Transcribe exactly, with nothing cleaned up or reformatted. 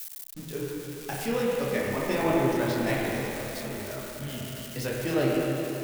I feel like, okay, one thing I want to address negatively about this video is I feel like